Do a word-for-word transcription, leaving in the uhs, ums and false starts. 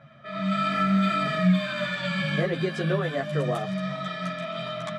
And it gets annoying after a while.